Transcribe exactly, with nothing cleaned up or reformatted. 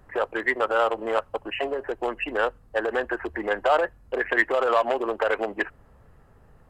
privind aderarea României la spațiul Schengen se conțină elemente suplimentare referitoare la modul în care vom